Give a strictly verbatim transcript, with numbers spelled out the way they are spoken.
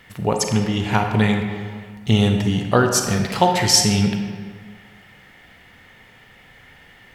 what's going to be happening in the arts and culture scene